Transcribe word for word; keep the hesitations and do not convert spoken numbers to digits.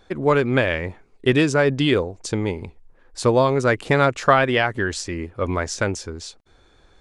what it may, it is ideal to me, so long as I cannot try the accuracy of my senses.